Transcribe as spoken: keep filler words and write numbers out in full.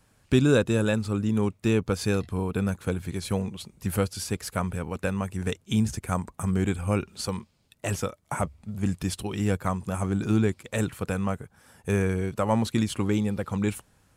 billedet af det her landshold lige nu, det er baseret på den her kvalifikation, de første seks kampe her, hvor Danmark i hver eneste kamp har mødt et hold, som altså har vil destruere kampene, har vil ødelægge alt for Danmark. Øh, der var måske lige Slovenien, der kom lidt